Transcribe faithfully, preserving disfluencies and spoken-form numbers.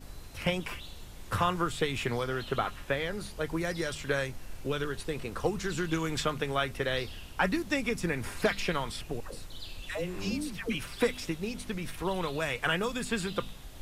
tank conversation, whether it's about fans like we had yesterday, whether it's thinking coaches are doing something like today. I do think it's an infection on sports. It needs to be fixed. It needs to be thrown away. And I know this isn't the